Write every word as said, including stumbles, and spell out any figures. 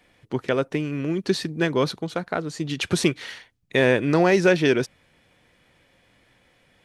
Porque ela tem muito esse negócio com sarcasmo, assim, de tipo assim, é, não é exagero.